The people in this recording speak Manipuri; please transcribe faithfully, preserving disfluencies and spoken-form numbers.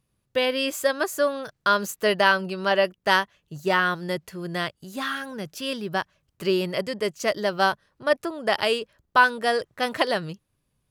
ꯄꯦꯔꯤꯁ ꯑꯃꯁꯨꯡ ꯑꯝꯁ꯭ꯇꯔꯗꯝꯒꯤ ꯃꯔꯛꯇ ꯌꯥꯝꯅ ꯊꯨꯅ ꯌꯥꯡꯅ ꯆꯦꯜꯂꯤꯕ ꯇ꯭ꯔꯦꯟ ꯑꯗꯨꯗ ꯆꯠꯂꯕ ꯃꯇꯨꯡꯗ ꯑꯩ ꯄꯥꯡꯒꯜ ꯀꯟꯈꯠꯂꯝꯃꯤ ꯫